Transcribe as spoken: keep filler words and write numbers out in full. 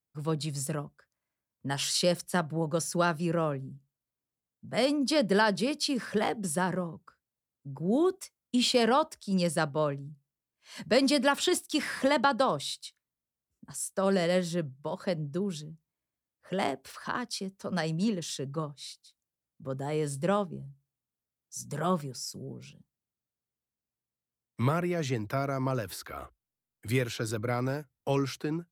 gwodzi wzrok. Nasz siewca błogosławi roli. Będzie dla dzieci chleb za rok. Głód i sierotki nie zaboli. Będzie dla wszystkich chleba dość. Na stole leży bochen duży. Chleb w chacie to najmilszy gość, bo daje zdrowie, zdrowiu służy. Maria Ziętara-Malewska. Wiersze zebrane Olsztyn,